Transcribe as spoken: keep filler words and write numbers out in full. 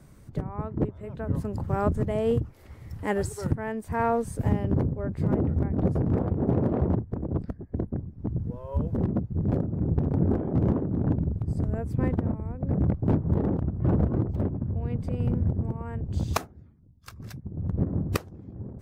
Dog. We picked up some quail today at his friend's house, and we're trying to practice. Whoa. So that's my dog. Pointing, launch.